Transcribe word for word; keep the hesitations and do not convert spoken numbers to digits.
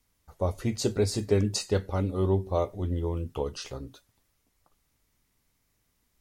war Vizepräsident der Paneuropa-Union Deutschland.